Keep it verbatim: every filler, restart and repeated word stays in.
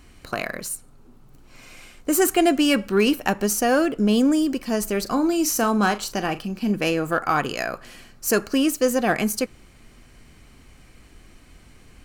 players. This is going to be a brief episode, mainly because there's only so much that I can convey over audio. So please visit our Instagram